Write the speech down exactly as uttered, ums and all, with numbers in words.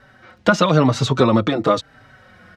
Tässä ohjelmassa sukellamme pintaa